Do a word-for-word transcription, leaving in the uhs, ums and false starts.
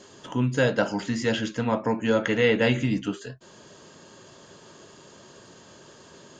Hezkuntza eta justizia sistema propioak ere eraiki dituzte.